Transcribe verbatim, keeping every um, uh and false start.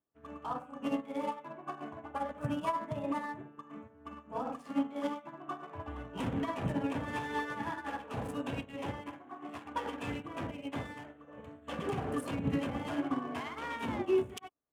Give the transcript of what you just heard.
Awful good, but pretty are बहुत sweet है, इतना थोड़ा awful good है, but pretty are बहुत sweet है.